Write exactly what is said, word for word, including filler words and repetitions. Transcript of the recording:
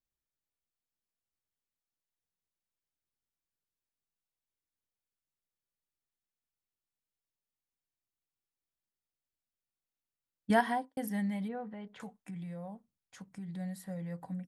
Ya herkes öneriyor ve çok gülüyor. Çok güldüğünü söylüyor. Komik